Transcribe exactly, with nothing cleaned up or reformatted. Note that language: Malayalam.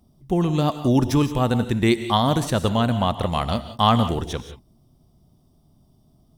ഇപ്പോഴുള്ള ഊർജ്ജോൽപാദനത്തിന്റെ ആറ് ശതമാനം മാത്രമാണ് ആണവോർജ്ജം.